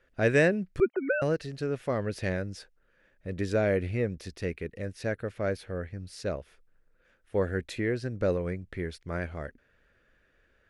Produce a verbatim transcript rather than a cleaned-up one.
I then put the mallet into the farmer's hands, and desired him to take it and sacrifice her himself, for her tears and bellowing pierced my heart.